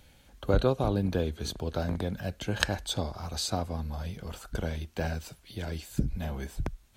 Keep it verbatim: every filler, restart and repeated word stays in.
Dywedodd Alun Davies bod angen edrych eto ar y safonau wrth greu deddf iaith newydd.